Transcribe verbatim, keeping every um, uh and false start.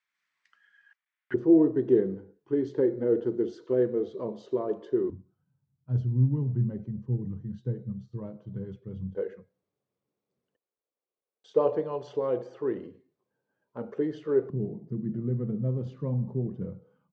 Before we begin, please take note of the disclaimers on slide two, as we will be making forward-looking statements throughout today's presentation. Starting on slide three, I'm pleased to report that we delivered another strong quarter